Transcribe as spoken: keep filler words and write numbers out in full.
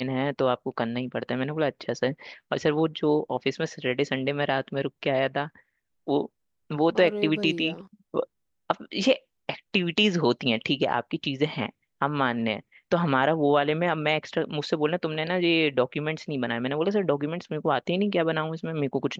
है तो आपको करना ही पड़ता है। मैंने बोला अच्छा सर। और सर वो जो ऑफिस में सैटरडे संडे में रात में रुक के आया था, वो वो तो अरे एक्टिविटी थी। भैया। वो- अब ये एक्टिविटीज होती हैं, ठीक है, आपकी चीजें हैं, हम मानने हैं। तो हमारा वो वाले में अब मैं एक्स्ट्रा मुझसे बोलना तुमने ना ये डॉक्यूमेंट्स नहीं बनाए। मैंने बोला सर डॉक्यूमेंट्स मेरे को आते ही नहीं, क्या बनाऊं इसमें, मेरे को कुछ